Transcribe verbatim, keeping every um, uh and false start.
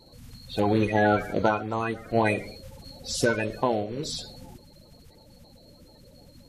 So we have about nine point seven ohms.